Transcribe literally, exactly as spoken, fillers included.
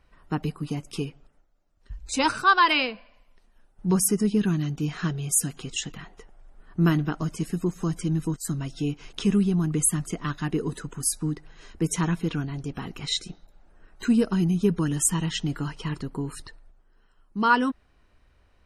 و بگوید که چه خبره؟ با صدای راننده همه ساکت شدند. من و عاطفه و فاطمه و سمیه که رویمان به سمت عقب اتوبوس بود به طرف راننده برگشتیم. توی آینه بالا سرش نگاه کرد و گفت معلوم